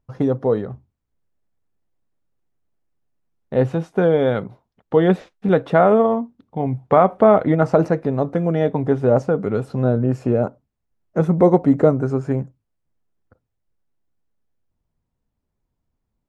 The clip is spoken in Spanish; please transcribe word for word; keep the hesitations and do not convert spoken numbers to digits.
Ají de pollo. Es este pollo deshilachado con papa y una salsa que no tengo ni idea con qué se hace, pero es una delicia. Es un poco picante, eso sí.